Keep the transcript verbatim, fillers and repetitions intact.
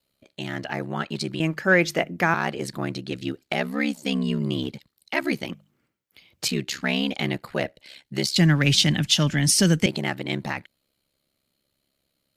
And I want you to be encouraged that God is going to give you everything you need, everything, to train and equip this generation of children so that they can have an impact.